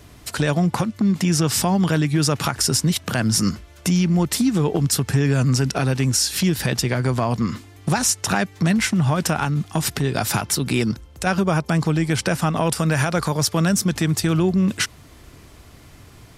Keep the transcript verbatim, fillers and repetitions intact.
Aufklärung konnten diese Form religiöser Praxis nicht bremsen. Die Motive, um zu pilgern, sind allerdings vielfältiger geworden. Was treibt Menschen heute an, auf Pilgerfahrt zu gehen? Darüber hat mein Kollege Stefan Ort von der Herder Korrespondenz mit dem Theologen